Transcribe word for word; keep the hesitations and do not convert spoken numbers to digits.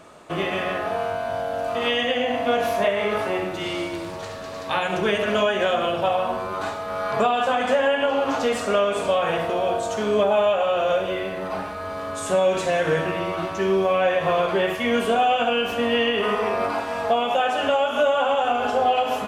In good faith indeed, and with loyal heart, but I dare not disclose my thoughts to her ear. So terribly do I her refusal fear, of that love that